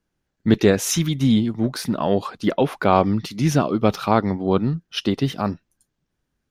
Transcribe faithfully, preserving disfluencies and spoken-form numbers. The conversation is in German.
Mit der C V D wuchsen auch die Aufgaben, die dieser übertragen wurden, stetig an.